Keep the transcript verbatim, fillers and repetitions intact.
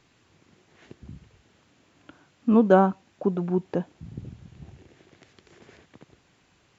ну да cut будто